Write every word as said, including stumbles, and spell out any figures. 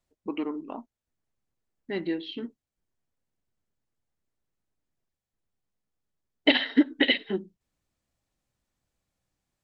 bu durumda. Ne diyorsun?